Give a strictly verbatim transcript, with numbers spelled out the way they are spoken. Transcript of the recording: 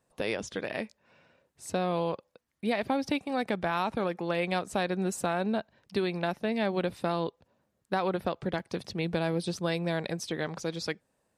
day yesterday. So yeah, if I was taking like a bath or like laying outside in the sun doing nothing, I would have felt, that would have felt productive to me. But I was just laying there on Instagram because I just like